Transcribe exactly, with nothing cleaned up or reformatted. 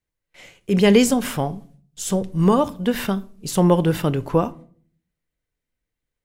Eh bien, les enfants sont morts de faim. Ils sont morts de faim de quoi?